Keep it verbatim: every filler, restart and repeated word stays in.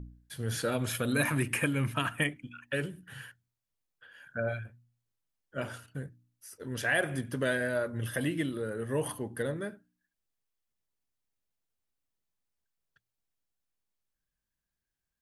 مش مش آه مش فلاح بيتكلم معاك. حلو. آه. آه. مش عارف، دي بتبقى من الخليج، ال- الرخ والكلام ده.